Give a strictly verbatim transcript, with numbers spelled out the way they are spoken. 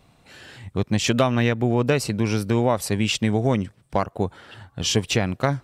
От нещодавно я був в Одесі, дуже здивувався, вічний вогонь в парку Шевченка.